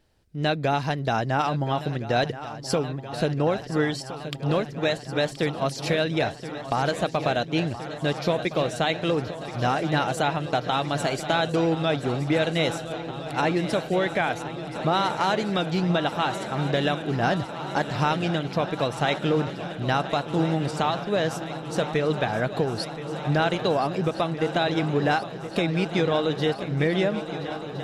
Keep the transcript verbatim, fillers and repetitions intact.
Naghahanda na ang mga komunidad sa, sa Northwest, Northwest Western Australia para sa paparating na tropical cyclone na inaasahang tatama sa estado ngayong Biyernes. Ayon sa forecast, maaaring maging malakas ang dalang ulan at hangin ng tropical cyclone na patungong southwest sa Pilbara Coast. Narito ang iba pang detalye mula kay meteorologist Miriam